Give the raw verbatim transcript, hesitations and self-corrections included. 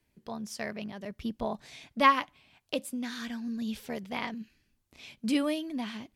and serving other people, that it's not only for them. Doing that